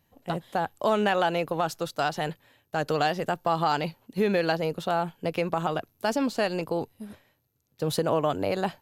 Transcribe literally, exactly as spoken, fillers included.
Että onnella niin kuin vastustaa sen tai tulee sitä pahaa, niin hymyllä niin kuin saa nekin pahalle. Tai semmoisen niin kuin, semmoisen olon niille